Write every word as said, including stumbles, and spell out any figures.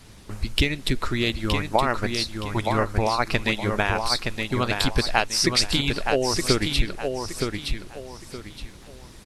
Beginning to create your environment when you are blocking in your maps. You want to keep it at sixteen or thirty-two.